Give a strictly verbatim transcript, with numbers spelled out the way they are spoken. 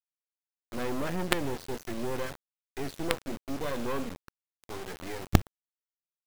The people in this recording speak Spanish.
La imagen de Nuestra Señora es una pintura al óleo sobre lienzo.